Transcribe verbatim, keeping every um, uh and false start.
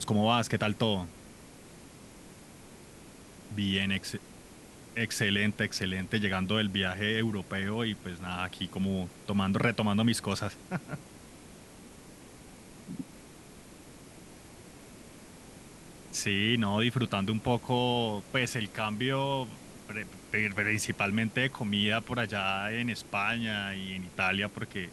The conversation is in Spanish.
¿Cómo vas? ¿Qué tal todo? Bien, ex- excelente, excelente. Llegando del viaje europeo y pues nada, aquí como tomando, retomando mis cosas. Sí, no, disfrutando un poco, pues el cambio pre- pre- principalmente de comida por allá en España y en Italia, porque